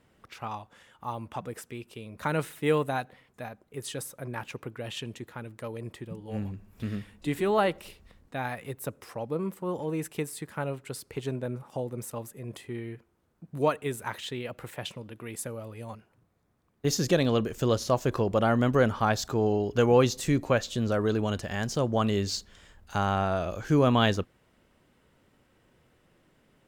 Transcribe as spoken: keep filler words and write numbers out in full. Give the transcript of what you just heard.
trial, um, public speaking, kind of feel that that it's just a natural progression to kind of go into the law. Mm-hmm. Do you feel like that it's a problem for all these kids to kind of just pigeonhole themselves into what is actually a professional degree so early on? This is getting a little bit philosophical, but I remember in high school, there were always two questions I really wanted to answer. One is, uh, who am I as a